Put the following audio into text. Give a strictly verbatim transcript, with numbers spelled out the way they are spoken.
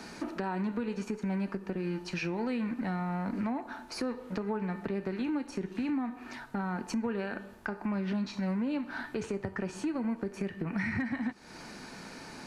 Да, они были действительно некоторые тяжелые, но все довольно преодолимо, терпимо. Тем более, как мы, женщины, умеем, если это красиво, мы потерпим.